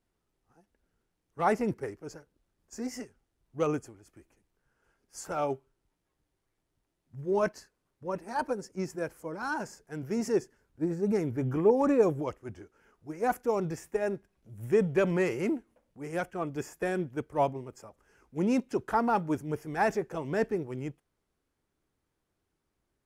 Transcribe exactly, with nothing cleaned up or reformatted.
Right? Writing papers, it's easier, relatively speaking. So what, what happens is that for us, and this is, this is again the glory of what we do, we have to understand the domain, we have to understand the problem itself. We need to come up with mathematical mapping, we need